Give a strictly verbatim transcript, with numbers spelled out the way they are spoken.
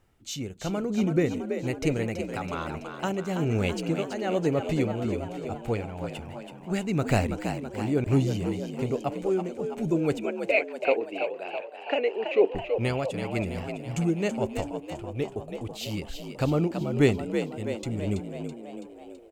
Chier kamano gin bende ne timre negi kamano. An jang'wech kendo anyalo dhi mapiyo moloyo, Apoyo nowachone. We adhi makari. Olion noyie kendo Apoyo ne opudho ng'wech matek ka odhi e ogara. Kane ochopo ne owachonegi niya, dwe ne otho to ne ok ochier. Kamano in bende ene timreni.